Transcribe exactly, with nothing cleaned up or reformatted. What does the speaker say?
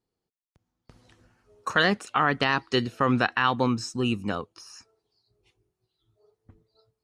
Credits are adapted from the album's sleeve notes.